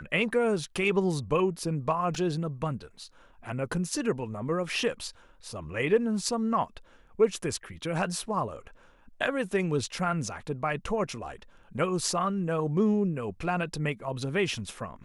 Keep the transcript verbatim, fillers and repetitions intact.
Anchors, cables, boats, and barges in abundance, and a considerable number of ships, some laden and some not, which this creature had swallowed. Everything was transacted by torchlight, no sun, no moon, no planet to make observations from.